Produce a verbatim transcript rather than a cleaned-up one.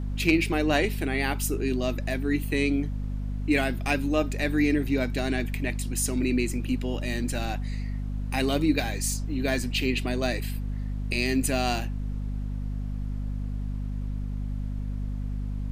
changed my life, and I absolutely love everything. You know, I've, I've loved every interview I've done. I've connected with so many amazing people, and uh, I love you guys. You guys have changed my life. And uh,